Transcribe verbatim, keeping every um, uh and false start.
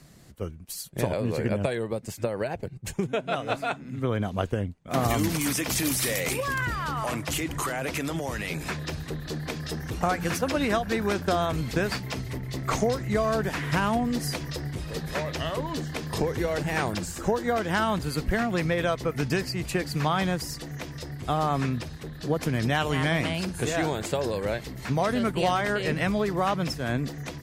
So, yeah, I, was like, I thought you were about to start rapping. No, that's really not my thing. Um, New Music Tuesday wow. on Kid Craddock in the Morning. All right, can somebody help me with um, this? Courtyard Hounds? Hounds? Courtyard Hounds. Courtyard Hounds is apparently made up of the Dixie Chicks minus, um, what's her name? Natalie Maines. Because yeah. she went solo, right? Marty McGuire and Emily Robinson